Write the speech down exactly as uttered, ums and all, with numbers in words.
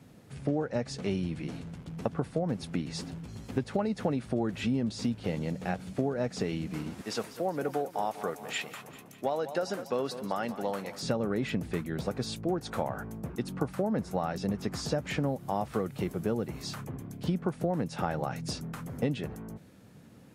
four X A E V, a performance beast. The twenty twenty-four G M C Canyon at four X A E V is a formidable off-road machine. While it doesn't boast mind-blowing acceleration figures like a sports car, its performance lies in its exceptional off-road capabilities. Key performance highlights: engine,